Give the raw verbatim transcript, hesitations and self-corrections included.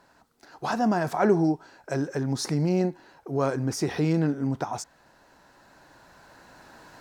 وهذا ما يفعله المسلمين والمسيحيين المتعصبين.